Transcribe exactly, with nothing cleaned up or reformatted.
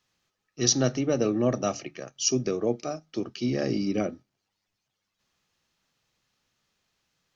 És nativa del nord d'Àfrica, sud d'Europa, Turquia i Iran.